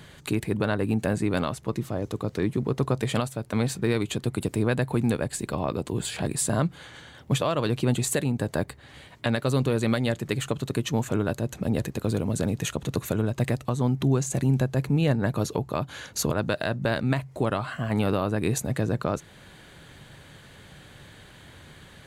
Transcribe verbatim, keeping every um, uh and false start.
két hétben elég intenzíven a Spotify-otokat, a YouTube-otokat, és én azt vettem észre, de javítsatok, hogyha tévedek, hogy növekszik a hallgatósági szám. Most arra vagyok kíváncsi, hogy szerintetek ennek azon túl, hogy azért megnyertétek és kaptatok egy csomó felületet, megnyertétek az Öröm a zenét és kaptatok felületeket, azon túl szerintetek mi ennek az oka? Szóval ebbe, ebbe mekkora hányada az egésznek ezek az